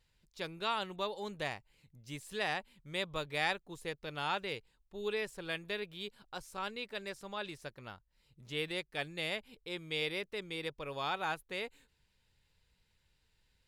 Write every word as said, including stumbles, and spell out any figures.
चंगा अनुभव होंदा ऐ जिसलै में बगैर कुसै तनाऽ दे पूरे सलैंडरै गी असानी कन्नै सम्हाली सकनां, जेह्दे कन्नै एह् मेरे ते मेरे परोआर आस्तै